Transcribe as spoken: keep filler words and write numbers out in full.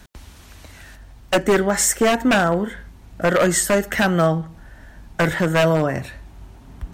Ydy'r wasgiad mawr, yr oesoedd canol, yr rhyfel oer.